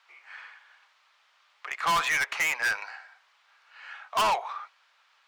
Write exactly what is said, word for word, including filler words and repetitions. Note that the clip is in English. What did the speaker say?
but he calls you to Canaan. Oh,